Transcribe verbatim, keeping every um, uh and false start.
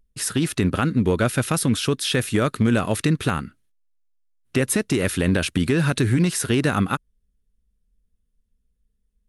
Es rief den Brandenburger Verfassungsschutzchef Jörg Müller auf den Plan. Der Z D F-Länderspiegel hatte Hönigs Rede am